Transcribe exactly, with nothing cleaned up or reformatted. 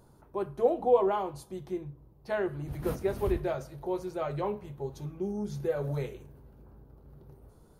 But don't go around speaking terribly, because guess what it does? It causes our young people to lose their way.